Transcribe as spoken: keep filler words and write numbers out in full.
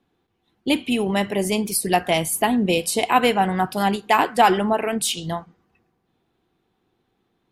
Le piume presenti sulla testa, invece, avevano una tonalità giallo-marroncino.